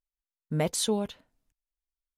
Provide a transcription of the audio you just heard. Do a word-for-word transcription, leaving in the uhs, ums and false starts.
Matsort.